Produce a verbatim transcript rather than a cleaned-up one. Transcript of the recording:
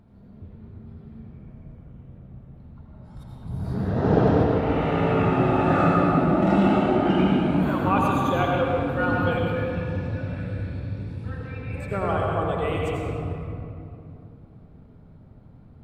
It's gonna run like eight.